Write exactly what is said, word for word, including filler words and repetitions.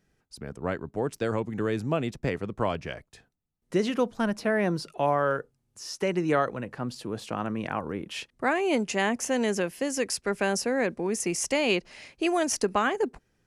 Samantha Wright reports they're hoping to raise money to pay for the project. Digital planetariums are state-of-the-art when it comes to astronomy outreach. Brian Jackson is a physics professor at Boise State. He wants to buy the